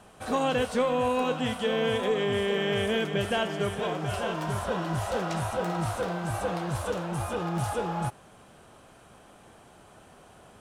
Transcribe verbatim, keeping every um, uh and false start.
کار تو دیگه به دست و پا